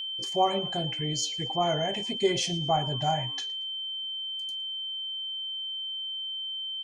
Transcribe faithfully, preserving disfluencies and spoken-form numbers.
Foreign countries require ratification by the Diet.